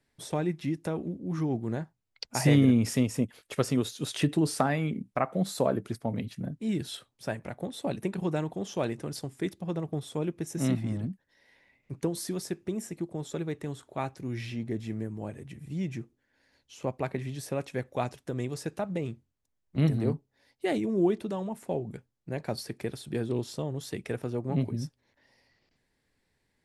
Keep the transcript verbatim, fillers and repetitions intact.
console dita o, o jogo, né? A regra. Sim, sim, sim. Tipo assim, os, os títulos saem pra console, principalmente, né? Isso, saem pra console. Tem que rodar no console. Então eles são feitos pra rodar no console e o P C se vira. Uhum. Então, se você pensa que o console vai ter uns quatro gigas de memória de vídeo, sua placa de vídeo, se ela tiver quatro também, você tá bem. Entendeu? Uhum. E aí um oito dá uma folga, né? Caso você queira subir a resolução, não sei, queira fazer alguma Uhum. coisa.